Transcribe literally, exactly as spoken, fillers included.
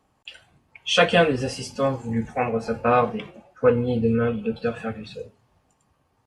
Chacun des assistants voulut prendre sa part des poignées de main du docteur Fergusson.